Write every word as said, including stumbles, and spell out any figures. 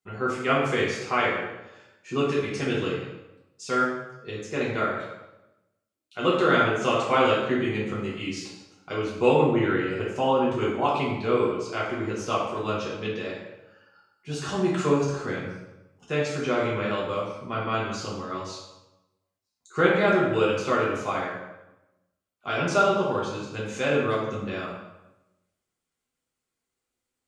Her young face tired. She looked at me timidly. Sir, it's getting dark. I looked around and saw twilight creeping in from the east. I was bone-weary and had fallen into a walking doze after we had stopped for lunch at midday. Just call me Kvothe Kryn. Thanks for jogging my elbow. My mind was somewhere else. Kryn gathered wood and started a fire. I unsaddled the horses, then fed and rubbed them down.